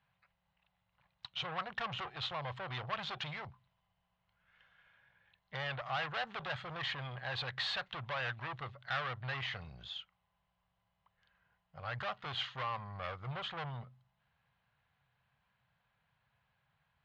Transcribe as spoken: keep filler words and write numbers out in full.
So when it comes to Islamophobia, what is it to you? And I read the definition as accepted by a group of Arab nations. And I got this from uh, the Muslim